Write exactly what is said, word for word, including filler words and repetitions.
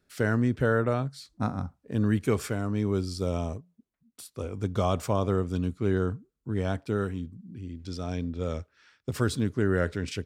Fermi paradox. Uh-uh. Enrico Fermi was uh, the, the godfather of the nuclear reactor. He he designed uh, the first nuclear reactor in Chi-